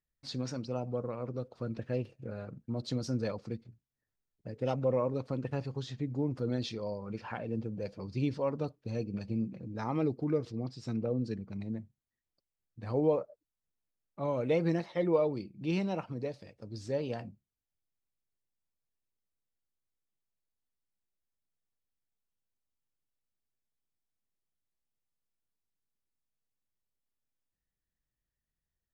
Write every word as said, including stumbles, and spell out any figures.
ماتش مثلا بتلعب بره ارضك فانت خايف، آه، ماتش مثلا زي افريقيا، آه، تلعب بره ارضك فانت خايف يخش فيك جون، فماشي اه ليك حق ان انت تدافع وتيجي في ارضك تهاجم. لكن اللي عمله كولر في ماتش سان داونز اللي كان هنا، ده هو اه لعب هناك حلو قوي، جه هنا راح مدافع. طب ازاي يعني؟